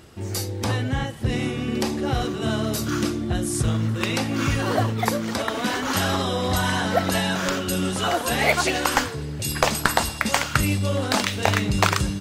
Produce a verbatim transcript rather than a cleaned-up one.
When I think of love as something new, so I know I'll never lose affection for people and things.